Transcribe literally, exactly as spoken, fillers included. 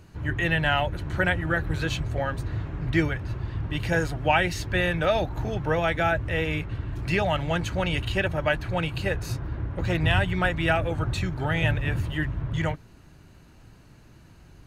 you're in and out, print out your requisition forms, do it. Because why spend, oh, cool, bro, I got a deal on one twenty a kit if I buy twenty kits. Okay, now you might be out over two grand if you're, you don't